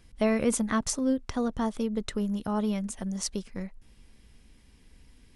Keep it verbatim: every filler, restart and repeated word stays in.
There is an absolute telepathy between the audience and the speaker.